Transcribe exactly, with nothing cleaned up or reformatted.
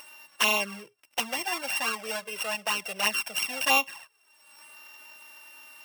Um, and later on the show, we'll be joined by Dinesh D'Souza,